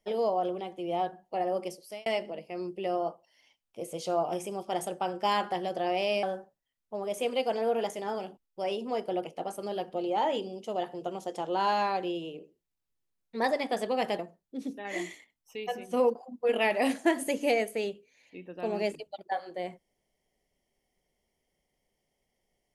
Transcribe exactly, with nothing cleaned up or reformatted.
algo o alguna actividad por algo que sucede, por ejemplo, qué sé yo, hicimos para hacer pancartas la otra vez, como que siempre con algo relacionado con el judaísmo y con lo que está pasando en la actualidad y mucho para juntarnos a charlar y más en estas épocas está Claro, sí, sí, todo muy raro, así que sí, sí, como que es totalmente. importante.